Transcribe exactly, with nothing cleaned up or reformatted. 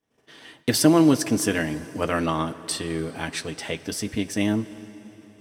If someone was considering whether or not to actually take the C P exam,